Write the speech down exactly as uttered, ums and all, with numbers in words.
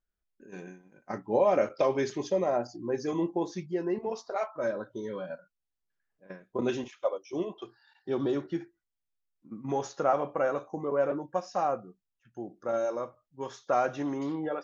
É, agora, talvez funcionasse, mas eu não conseguia nem mostrar para ela quem eu era. É, quando a gente ficava junto, eu meio que mostrava para ela como eu era no passado, tipo, para ela gostar de mim e ela